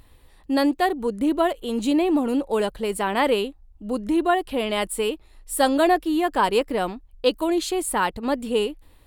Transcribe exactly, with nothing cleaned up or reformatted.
नंतर बुद्धिबळ इंजिने म्हणून ओळखले जाणारे बुद्धिबळ खेळण्याचे संगणकीय कार्यक्रम एकोणीसशे साठ मध्ये